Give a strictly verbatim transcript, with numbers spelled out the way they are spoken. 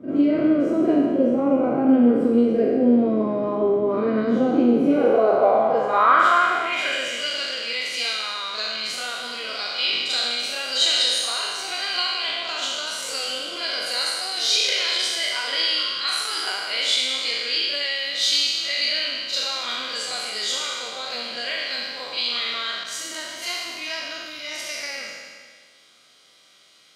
Suntem câțiva locatari nemulțumiți de cum au amenajat inițial acum câțiva ani și am pornit să sesizez către Direcția de Administrare a Fondului Locativ, ce administrează și acest parc, să vedem dacă ne pot ajuta să-l îmbunătățească și prin aceste alei asfaltate și neîmpietruite și, evident, ceva mai multe spații de joacă, poate un teren pentru copii mai mari. Sunt atâția copii la blocurile astea care